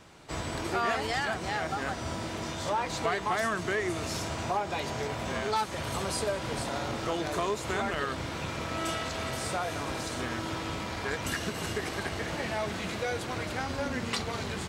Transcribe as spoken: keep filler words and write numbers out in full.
Oh, yeah, yeah, yeah, yeah, yeah. Well, actually, By Byron Bay was... Byron Bay's beautiful. Yeah. Loved it. I'm a surfer, so... Gold okay. Coast, then, or...? So nice. Yeah. Okay. Now, did you guys want to come down, or did you want to just...